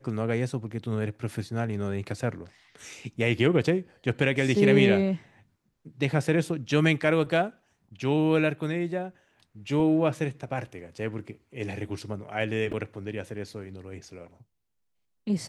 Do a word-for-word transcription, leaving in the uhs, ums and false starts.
no hagáis eso porque tú no eres profesional y no tenés que hacerlo. Y ahí quedó, ¿cachai? Yo esperaba que él dijera, sí. mira, deja hacer eso, yo me encargo acá, yo voy a hablar con ella, yo voy a hacer esta parte, ¿cachai? Porque él es recurso humano, a él le correspondería hacer eso y no lo hizo, la verdad. Exacto.